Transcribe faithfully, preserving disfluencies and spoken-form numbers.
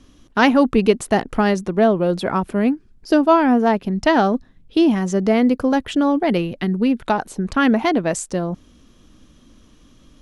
I hope he gets that prize the railroads are offering. So far as I can tell, he has a dandy collection already, and we've got some time ahead of us still.